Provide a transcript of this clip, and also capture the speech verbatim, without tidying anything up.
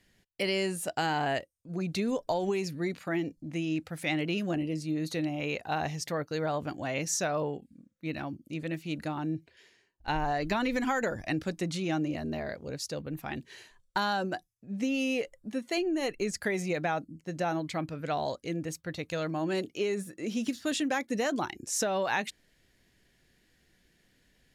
It is, uh, we do always reprint the profanity when it is used in a uh, historically relevant way. So, you know, even if he'd gone uh, gone even harder and put the G on the end there, it would have still been fine. Um, the the thing that is crazy about the Donald Trump of it all in this particular moment is he keeps pushing back the deadline. So actually,